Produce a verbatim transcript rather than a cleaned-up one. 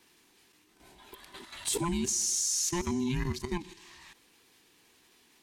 twenty-seven years.